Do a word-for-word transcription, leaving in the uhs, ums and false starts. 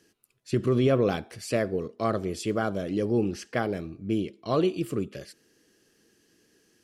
S'hi produïa blat, sègol, ordi, civada, llegums, cànem, vi, oli i fruites.